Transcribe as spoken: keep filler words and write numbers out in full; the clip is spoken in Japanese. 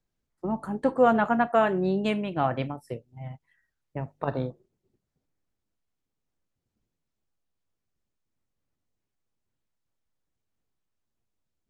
この監督はなかなか人間味がありますよね。やっぱり。